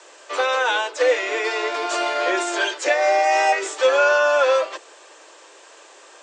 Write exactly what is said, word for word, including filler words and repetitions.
My taste is to taste